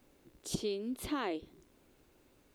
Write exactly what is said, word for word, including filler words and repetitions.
芹菜